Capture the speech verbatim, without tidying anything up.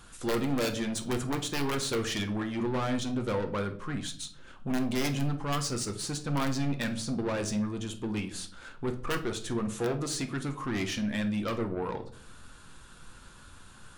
Floating legends with which they were associated were utilized and developed by the priests when engaged in the process of systemizing and symbolizing religious beliefs with purpose to unfold the secrets of creation and the other world.